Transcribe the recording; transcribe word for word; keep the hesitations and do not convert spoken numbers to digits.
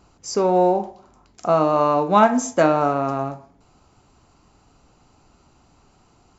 so uh once the